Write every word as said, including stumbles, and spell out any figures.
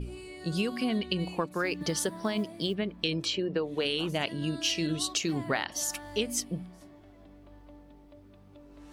you can incorporate discipline even into the way that you choose to rest. It's